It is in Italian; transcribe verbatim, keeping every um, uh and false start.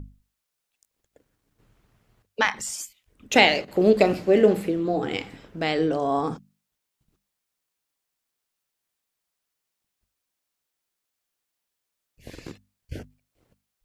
Ma s- cioè, comunque anche quello è un filmone, bello.